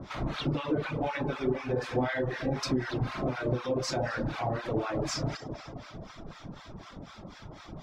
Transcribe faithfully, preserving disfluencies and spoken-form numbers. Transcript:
Another component of the room that's wired into uh, the load center are the lights.